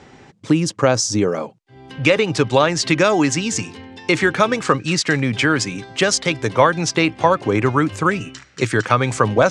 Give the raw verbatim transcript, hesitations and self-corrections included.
please press zero. Getting to Blinds to Go is easy. If you're coming from eastern New Jersey, just take the Garden State Parkway to Route three. If you're coming from west